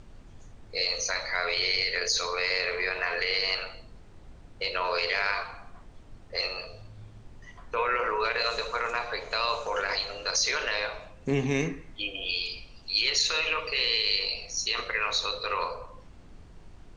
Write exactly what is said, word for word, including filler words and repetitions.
en San Javier, El Soberbio, en Alén, en Oberá, en todos los lugares donde fueron afectados por las inundaciones, ¿no? Uh-huh. y, y eso es lo que siempre nosotros